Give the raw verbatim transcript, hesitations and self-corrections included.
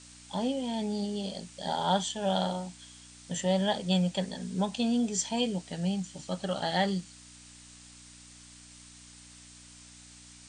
ايوه يعني عشرة وشوية، لا يعني كان ممكن ينجز حاله كمان في فترة اقل.